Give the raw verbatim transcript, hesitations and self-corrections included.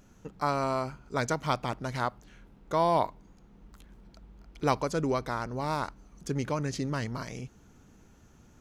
หลังจากผ่าตัดนะครับก็เราก็จะดูอาการว่าจะมีก้อนเนื้อชิ้นใหม่ไหม